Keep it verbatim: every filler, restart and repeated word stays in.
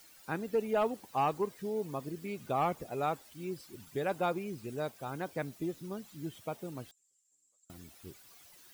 امہِ دٔریاوُک آگُر چھُ مغربی گھاٹ علاقہٕ کِس بیلگاوی ضلعہٕ کانہ کیمپس منٛز یُس پتہٕ مشرقس کُن وسان چھُ۔